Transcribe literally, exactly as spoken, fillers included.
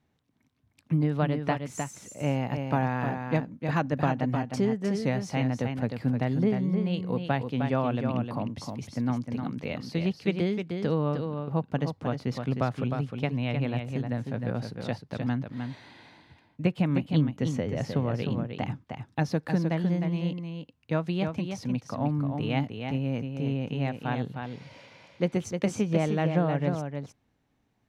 Nu var det nu dags, var det dags eh, att bara, jag, jag hade bara hade den här tiden, tiden så jag signade upp för kundalini och varken jag eller min kompis visste någonting om det. Så gick vi dit och, och hoppades på att vi skulle bara få ligga ner hela tiden för vi var så trötta. Men det kan man inte säga, så var det inte. Alltså kundalini, jag vet inte så mycket om det. Det är i alla fall lite speciella rörelser.